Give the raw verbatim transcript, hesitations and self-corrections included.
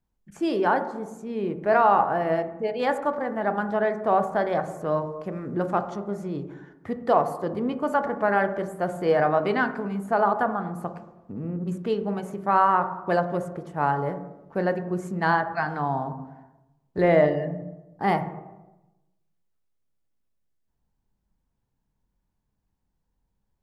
Sì, oggi sì, però eh, se riesco a prendere a mangiare il toast adesso, che m- lo faccio così, piuttosto dimmi cosa preparare per stasera, va bene anche un'insalata, ma non so, che- mm, mi spieghi come si fa quella tua speciale, quella di cui si narrano le... Eh,